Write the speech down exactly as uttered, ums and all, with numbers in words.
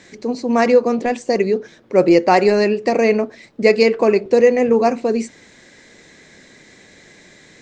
un sumario contra el serbio, propietario del terreno, ya que el colector en el lugar fue diseñado